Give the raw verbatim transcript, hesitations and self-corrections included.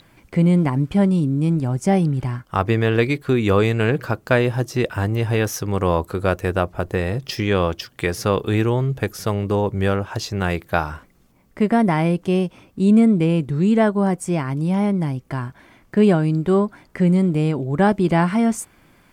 그는 남편이 있는 여자임이라. 아비멜렉이 그 여인을 가까이 하지 아니하였으므로 그가 대답하되 주여 주께서 의로운 백성도 멸하시나이까. 그가 나에게 이는 내 누이라고 하지 아니하였나이까. 그 여인도 그는 내 오라비라 하였으니